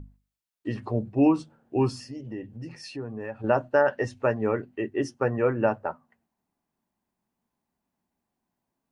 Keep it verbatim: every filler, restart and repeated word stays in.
Il compose aussi des dictionnaires latin-espagnol et espagnol-latin.